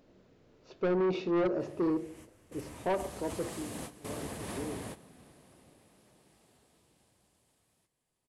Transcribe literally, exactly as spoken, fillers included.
Spanish real estate is hot property once again.